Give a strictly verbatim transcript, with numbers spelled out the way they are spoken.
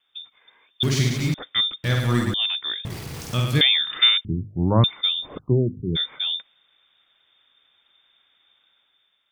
Wishing everyone a very long school